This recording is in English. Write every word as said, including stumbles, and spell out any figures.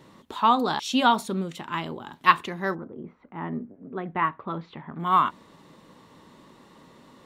Paula, she also moved to Iowa after her release and like back close to her mom.